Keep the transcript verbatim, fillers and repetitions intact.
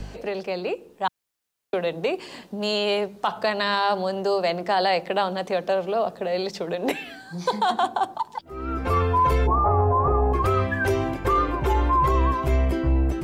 ఏప్రిల్కి వెళ్ళి చూడండి. మీ పక్కన ముందు వెనకాల ఎక్కడ ఉన్న థియేటర్లో అక్కడ వెళ్ళి చూడండి.